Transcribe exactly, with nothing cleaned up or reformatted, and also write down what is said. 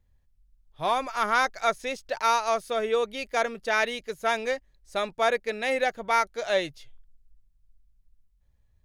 हम अहाँक अशिष्ट आ असहयोगी कर्मचारीक सङ्ग सम्पर्क नहि रखबाक अछि।